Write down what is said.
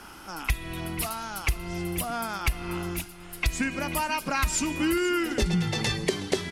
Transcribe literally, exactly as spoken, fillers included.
Se prepara pra subir.